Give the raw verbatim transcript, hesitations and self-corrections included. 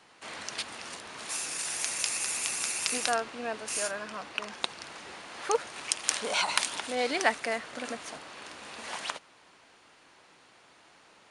Mida pimedas ei ole nähagi. Huh. Yeah. Meie lilleke tuleb metsa.